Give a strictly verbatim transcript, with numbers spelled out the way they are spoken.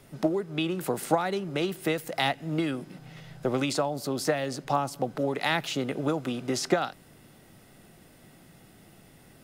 board meeting for Friday, May fifth at noon. The release also says possible board action will be discussed.